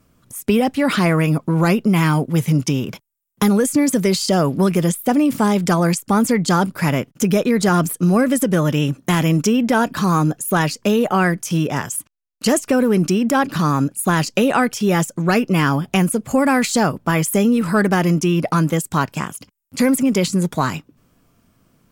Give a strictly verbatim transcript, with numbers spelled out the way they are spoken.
Speed up your hiring right now with Indeed. And listeners of this show will get a seventy-five dollars sponsored job credit to get your jobs more visibility at Indeed.com slash ARTS. Just go to Indeed.com slash ARTS right now and support our show by saying you heard about Indeed on this podcast. Terms and conditions apply.